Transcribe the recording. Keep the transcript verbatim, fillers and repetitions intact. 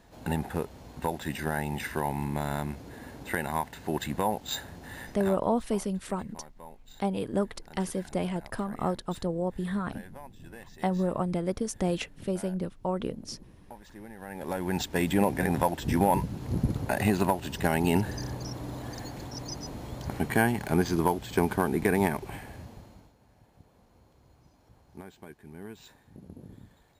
an input voltage range from um, three and a half to forty volts. They were all facing front, and it looked as if they had come out of the wall behind, and were on the little stage facing the audience. Obviously, when you're running at low wind speed, you're not getting the voltage you want. Uh, here's the voltage going in. Okay, and this is the voltage I'm currently getting out. No smoke and mirrors.